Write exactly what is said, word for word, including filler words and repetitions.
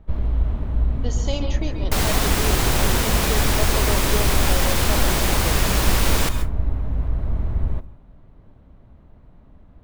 The same treatment had been used on injured Buffalo Bill player Kevin Haggard.